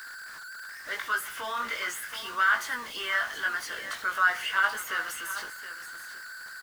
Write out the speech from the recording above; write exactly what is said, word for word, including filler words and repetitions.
It was formed as Keewatin Air Limited to provide charter services to